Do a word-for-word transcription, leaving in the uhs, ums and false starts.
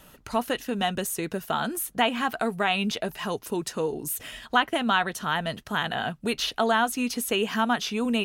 Profit for Member super funds, they have a range of helpful tools, like their My Retirement Planner, which allows you to see how much you'll need